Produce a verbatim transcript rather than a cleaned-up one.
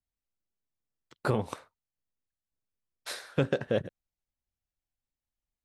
¿Cómo?